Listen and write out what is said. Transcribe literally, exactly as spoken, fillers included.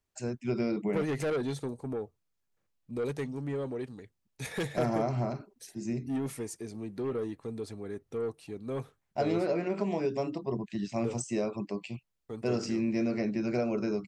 Ese tiroteo es bueno. Porque claro, ellos son como, no le tengo miedo a morirme. Ajá, ajá. Sí, sí. Y uf, es, es muy duro ahí cuando se muere Tokio, no, A mí, no- todos, a mí no me conmovió tanto, pero porque yo estaba muy no, fastidiado con Tokio. con Pero sí Tokio. entiendo que, entiendo que la muerte de